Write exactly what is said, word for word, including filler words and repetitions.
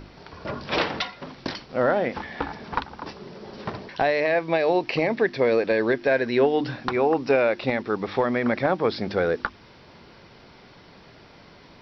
Alright. I have my old camper toilet I ripped out of the old the old uh, camper before I made my composting toilet.